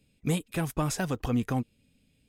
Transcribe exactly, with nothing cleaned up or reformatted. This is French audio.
Mais quand vous pensez à votre premier compte,